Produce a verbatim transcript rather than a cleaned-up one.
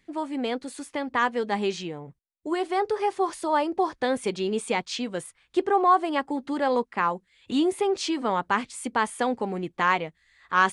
desenvolvimento sustentável da região. O evento reforçou a importância de iniciativas que promovem a cultura local e incentivam a participação comunitária. A